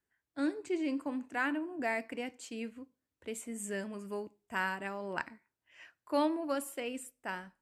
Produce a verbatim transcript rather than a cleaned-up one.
Antes de encontrar um lugar criativo, precisamos voltar ao lar. Como você está?